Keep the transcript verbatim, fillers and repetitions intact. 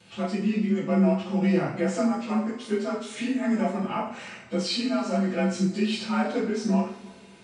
Strategie gegenüber Nordkorea. Gestern hat Trump getwittert, viel hänge davon ab, dass China seine Grenzen dicht halte, bis Nordkorea